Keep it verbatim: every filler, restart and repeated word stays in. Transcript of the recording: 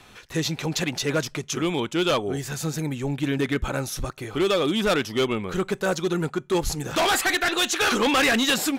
대신 경찰인 제가 죽겠죠. 그럼 어쩌자고? 의사 선생님이 용기를 내길 바란 수밖에요. 그러다가 의사를 죽여버리면 그렇게 따지고 들면 끝도 없습니다. 너만 살겠다는 거야 지금? 그런 말이 아니지 않습니까?